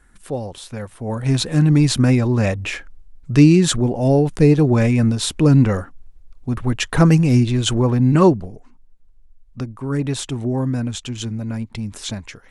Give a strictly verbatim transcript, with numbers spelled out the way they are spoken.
False, therefore, his enemies may allege. These will all fade away in the splendor with which coming ages will ennoble the greatest of war ministers in the nineteenth century.